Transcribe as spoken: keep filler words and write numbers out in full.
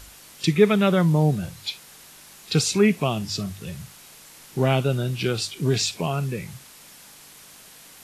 to give another moment, to sleep on something, rather than just responding.